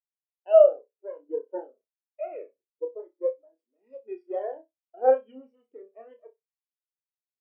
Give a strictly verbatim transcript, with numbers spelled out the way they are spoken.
Oh, from your phone. And the point that March Madness, y'all, all users can earn a